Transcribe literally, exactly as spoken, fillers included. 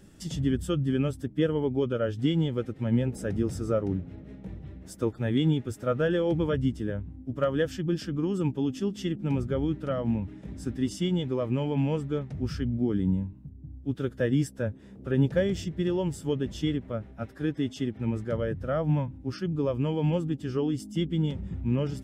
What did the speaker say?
тысяча девятьсот девяносто первого года рождения, в этот момент садился за руль. В столкновении пострадали оба водителя. Управлявший большегрузом получил черепно-мозговую травму, сотрясение головного мозга, ушиб голени. У тракториста проникающий перелом свода черепа, открытая черепно-мозговая травма, ушиб головного мозга тяжелой степени, множество